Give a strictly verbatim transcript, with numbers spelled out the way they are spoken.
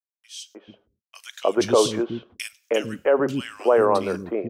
of the coaches and every player on their team.